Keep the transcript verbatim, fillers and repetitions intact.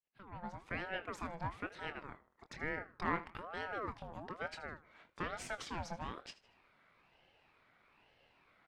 was a free representative for Canada, a tall, dark, and manly-looking individual, thirty-six years of age.